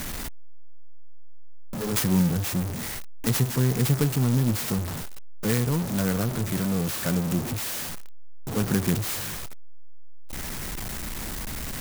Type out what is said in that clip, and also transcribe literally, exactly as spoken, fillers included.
De los segundos, sí. Ese fue, ese fue el que más me gustó. Pero la verdad prefiero los Call of Duty. ¿Cuál prefieres?